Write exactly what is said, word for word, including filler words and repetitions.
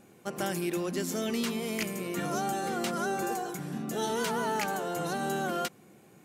पता ही रोज सोनिए।